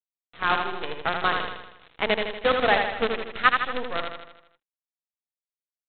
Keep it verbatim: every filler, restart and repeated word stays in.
how we make our money. And if it's still what I've proven actually works,